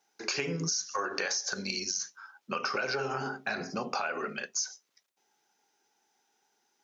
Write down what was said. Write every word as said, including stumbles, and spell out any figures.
kings or destinies, no treasure and no pyramids.